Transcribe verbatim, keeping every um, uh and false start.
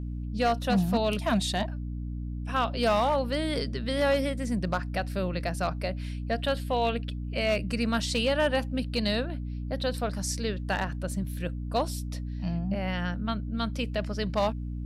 Jag tror att mm, folk... Kanske. Ja, och vi, vi har ju hittills inte backat för olika saker. Jag tror att folk eh, grimaserar rätt mycket nu. Jag tror att folk har slutat äta sin frukost. Mm. Eh, man, man tittar på sin partner